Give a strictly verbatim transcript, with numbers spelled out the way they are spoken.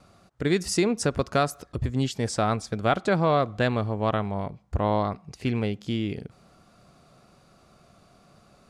Привіт всім! Це подкаст «Опівнічний сеанс» від Vertigo, де ми говоримо про фільми, які